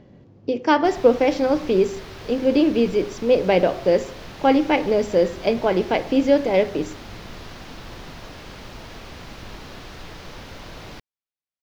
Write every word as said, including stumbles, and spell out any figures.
It covers professional fees, including visits made by doctors, qualified nurses and qualified physiotherapists.